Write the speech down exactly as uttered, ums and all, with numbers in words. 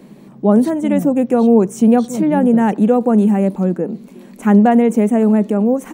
원산지를 속일 경우 징역 칠 년이나 일억 원 이하의 벌금, 잔반을 재사용할 경우